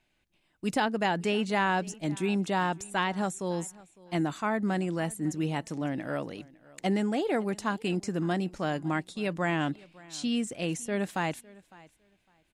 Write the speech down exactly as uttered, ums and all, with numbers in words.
We talk about day jobs and dream jobs, side hustles, and the hard money lessons we had to learn early. And then later, we're talking to the money plug, Markia Brown. She's a certified